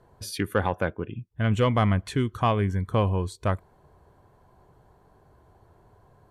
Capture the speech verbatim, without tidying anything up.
Institute for Health Equity. And I'm joined by my two colleagues and co-hosts, Doctor